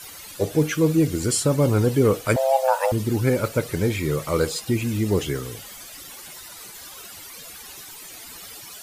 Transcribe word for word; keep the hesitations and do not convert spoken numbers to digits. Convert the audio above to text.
Opočlověk ze savan nebyl ani ani druhé a tak nežil, ale stěží živořil.